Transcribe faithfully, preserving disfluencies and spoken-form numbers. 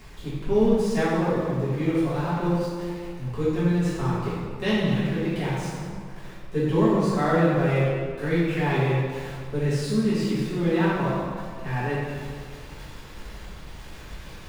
He pulled several of the beautiful apples and put them in his pocket. Then he entered the castle. The door was guarded by a great dragon, but as soon as he threw an apple at it,